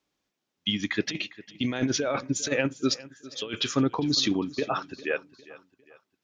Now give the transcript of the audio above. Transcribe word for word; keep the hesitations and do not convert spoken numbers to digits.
Diese Kritik, die meines Erachtens sehr ernst ist, sollte von der Kommission beachtet werden.